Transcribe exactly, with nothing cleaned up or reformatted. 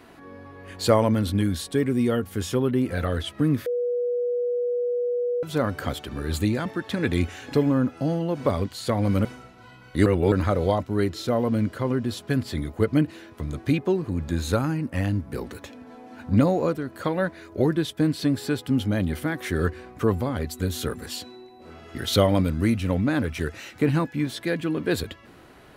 Salomon's new state-of-the-art facility at our Springfield gives our customers the opportunity to learn all about Salomon. You'll learn how to operate Salomon color dispensing equipment from the people who design and build it. No other color or dispensing systems manufacturer provides this service. Your Salomon regional manager can help you schedule a visit